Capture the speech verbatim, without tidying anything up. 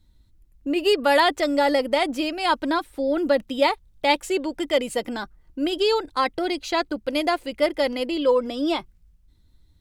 मिगी बड़ा चंगा लगदा ऐ जे में अपना फोन बरतियै टैक्सी बुक करी सकनां। मिगी हून आटो रिक्शा तुप्पने दा फिकर करने दी लोड़ नेईं ऐ।